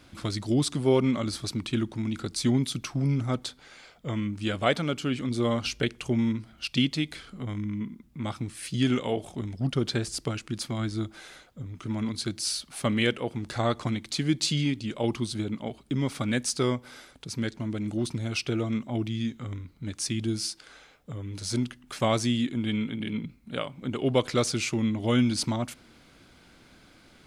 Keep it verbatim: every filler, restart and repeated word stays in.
quasi groß geworden, alles was mit Telekommunikation zu tun hat. Wir erweitern natürlich unser Spektrum stetig, machen viel auch im Router-Tests beispielsweise, kümmern uns jetzt vermehrt auch um Car-Connectivity. Die Autos werden auch immer vernetzter, das merkt man bei den großen Herstellern, Audi, Mercedes. Das sind quasi in den, in den, ja, in der Oberklasse schon rollende Smartphones.